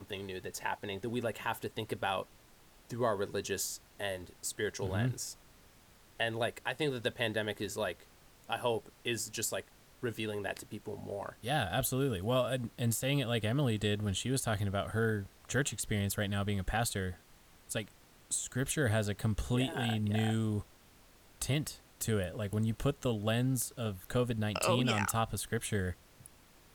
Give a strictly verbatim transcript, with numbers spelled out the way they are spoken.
something new that's happening that we like have to think about through our religious and spiritual mm-hmm. lens. And like, I think that the pandemic is like, I hope is just like revealing that to people more. Yeah, absolutely. Well, and, and saying it like Emily did when she was talking about her church experience right now being a pastor, it's like scripture has a completely yeah, new yeah. tint to it. Like when you put the lens of COVID nineteen oh, yeah. on top of scripture,